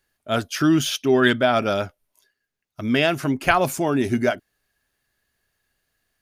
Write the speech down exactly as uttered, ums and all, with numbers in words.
a true story about a, a man from California who got